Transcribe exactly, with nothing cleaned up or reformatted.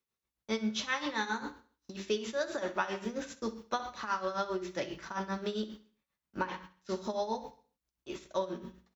In China, he faces a rising superpower with the economic might to hold its own.